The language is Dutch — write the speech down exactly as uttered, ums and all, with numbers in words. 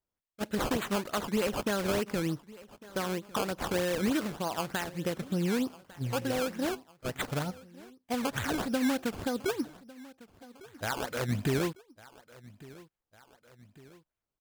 Ja, precies, want als ik nu even snel reken, dan kan het uh, in ieder geval al vijfendertig miljoen opleveren. Extra. En wat gaan ze dan met dat geld doen? Ja, maar een deel. Ja, maar een deel. Ja, maar een deel.